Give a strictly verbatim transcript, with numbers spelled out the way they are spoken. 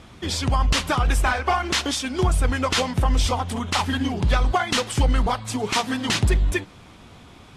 She want put all the style on. She knows me no come from short wood. Having you, girl, wind up, show me what you have in you. Tick tick.